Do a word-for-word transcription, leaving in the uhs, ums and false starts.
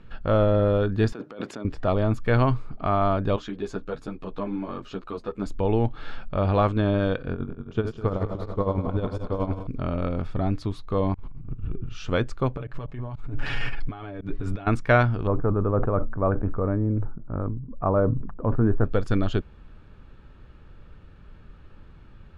desať percent talianskeho a ďalších desať percent potom všetko ostatné spolu. Hlavne Česko, Rakúsko, Maďarsko, Francúzsko, Švédsko, prekvapivo. Máme z Dánska veľkého dodavateľa kvalitných korenín, ale osemdesiat percent našej